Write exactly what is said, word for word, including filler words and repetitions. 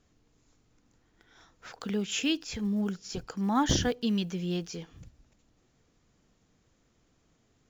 включить мультик маша и медведи